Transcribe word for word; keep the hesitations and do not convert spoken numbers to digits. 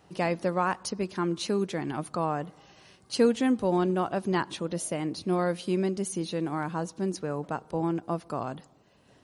He gave the right to become children of God, children born not of natural descent, nor of human decision or a husband's will, but born of God.